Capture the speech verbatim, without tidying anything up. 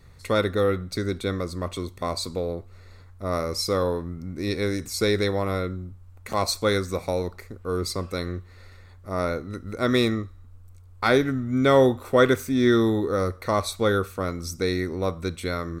try to go to the gym as much as possible. Uh, so, say they want to cosplay as the Hulk or something. Uh, I mean, I know quite a few uh, cosplayer friends. They love the gym.